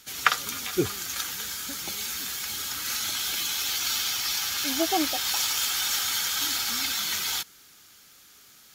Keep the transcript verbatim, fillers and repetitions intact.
Bukan tak.